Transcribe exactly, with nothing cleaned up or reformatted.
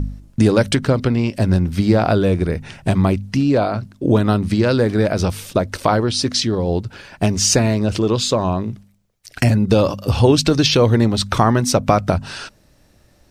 the electric company, and then Via Alegre. And my tia went on Via Alegre as a like five or six year old and sang a little song. And the host of the show, her name was Carmen Zapata.